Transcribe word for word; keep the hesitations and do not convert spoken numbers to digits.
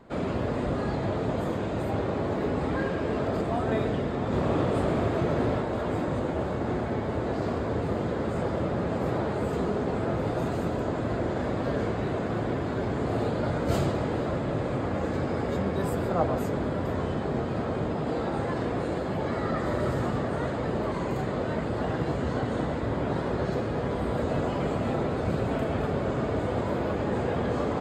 Basıyorum.